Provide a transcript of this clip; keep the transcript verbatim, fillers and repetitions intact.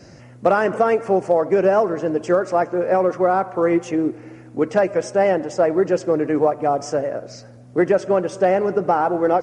But I am thankful for good elders in the church, like the elders where I preach, who would take a stand to say, we're just going to do what God says. We're just going to stand with the Bible. We're not